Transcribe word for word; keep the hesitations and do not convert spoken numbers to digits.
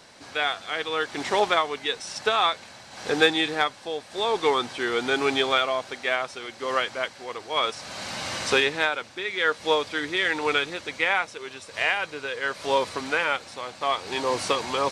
that idle air control valve would get stuck, and then you'd have full flow going through, and then when you let off the gas it would go right back to what it was. So you had a big airflow through here, and when it hit the gas it would just add to the airflow from that. So I thought, you know, something else